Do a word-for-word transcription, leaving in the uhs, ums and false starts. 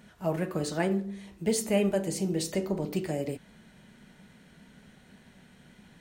Aurreko ez gain, beste hainbat ezinbesteko botika ere.